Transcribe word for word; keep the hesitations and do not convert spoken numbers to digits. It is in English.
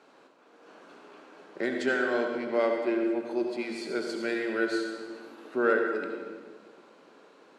In general, people have difficulties estimating risk correctly.